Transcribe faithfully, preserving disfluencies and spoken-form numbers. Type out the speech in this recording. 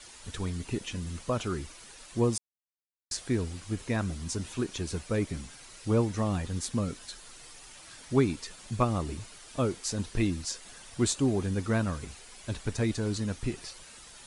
between the kitchen and buttery, was filled with gammons and flitches of bacon, well dried and smoked. Wheat, barley, oats and peas were stored in the granary, and potatoes in a pit.